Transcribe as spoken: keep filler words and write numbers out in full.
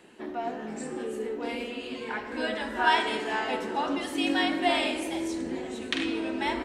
But this is the way I couldn't fight it. I hope you see my face.